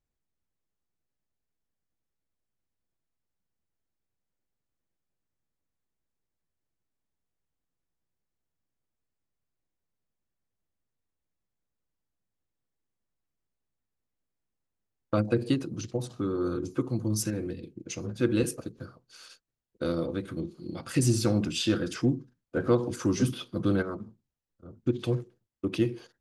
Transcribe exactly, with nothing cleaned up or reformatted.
Bah, t'inquiète, je pense que je peux compenser mes genre mes faiblesses avec, euh, avec mon- ma précision de tir et tout. D'accord? Il faut juste me donner un, un peu de temps. OK?